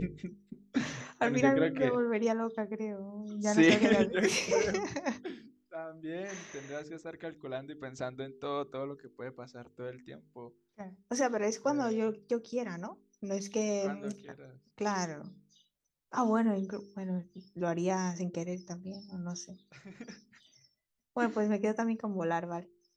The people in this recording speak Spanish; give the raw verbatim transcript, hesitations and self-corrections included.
Al final me que... volvería loca, creo. Ya no sí, también tendrás que estar calculando y pensando en todo, todo lo que puede pasar todo el tiempo. Claro. O sea, pero es cuando eh... yo, yo quiera, ¿no? No es que... Cuando quieras. Claro. Ah, bueno, inclu... bueno, lo haría sin querer también, o no sé. Bueno, pues me quedo también con volar, ¿vale?